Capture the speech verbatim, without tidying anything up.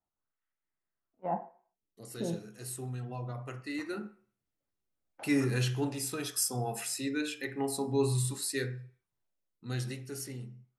Yeah. Ou seja, Sim. assumem logo à partida que as condições que são oferecidas é que não são boas o suficiente. Mas digo-te assim.